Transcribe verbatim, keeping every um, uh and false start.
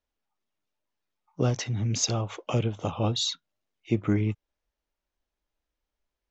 Letting himself out of the house, he breathed.